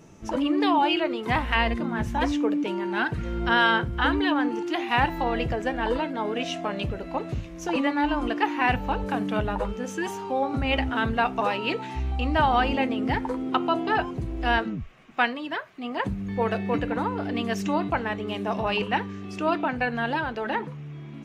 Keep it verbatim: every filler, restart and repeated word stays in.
So இந்த ஆயிலை நீங்கள் ஹேருக்கு மசாஜ் கொடுத்தீங்கன்னா ஆம்லா வந்துட்டு ஹேர் ஃபாலிகல்ஸை நல்லா நரிஷ் பண்ணி கொடுக்கும். ஸோ இதனால் உங்களுக்கு ஹேர் ஃபால் கண்ட்ரோல் ஆகும். This is homemade amla oil. இந்த ஆயிலை நீங்கள் அப்பப்போ பண்ணி தான் நீங்கள் போட போட்டுக்கணும். நீங்கள் ஸ்டோர் பண்ணாதீங்க. இந்த ஆயிலை ஸ்டோர் பண்ணுறதுனால அதோட